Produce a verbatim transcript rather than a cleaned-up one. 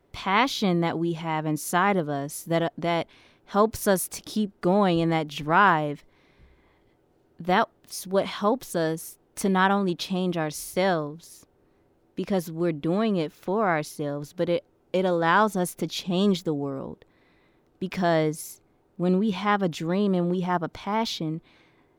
passion that we have inside of us that that helps us to keep going, and that drive, that's what helps us to not only change ourselves because we're doing it for ourselves, but it, it allows us to change the world. Because when we have a dream and we have a passion,